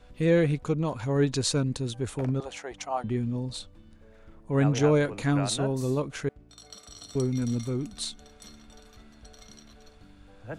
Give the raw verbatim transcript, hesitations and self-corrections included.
Here he could not hurry dissenters before military tribunals, or now enjoy at council the luxury of wound in the boots.